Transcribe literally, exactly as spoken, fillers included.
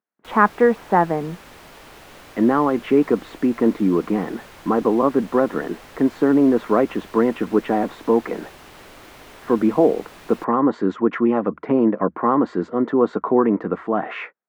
Chapter seven. And now I, Jacob, speak unto you again, my beloved brethren, concerning this righteous branch of which I have spoken. For behold, the promises which we have obtained are promises unto us according to the flesh,